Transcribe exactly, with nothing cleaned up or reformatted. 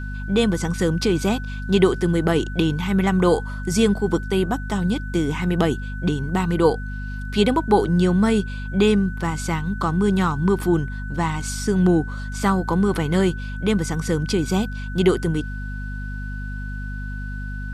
Đêm và sáng sớm trời rét, nhiệt độ từ mười bảy đến hai mươi lăm độ, riêng khu vực Tây Bắc cao nhất từ hai mươi bảy đến ba mươi độ. Phía Đông Bắc Bộ nhiều mây, đêm và sáng có mưa nhỏ, mưa phùn và sương mù, sau có mưa vài nơi, đêm và sáng sớm trời rét, nhiệt độ từ mười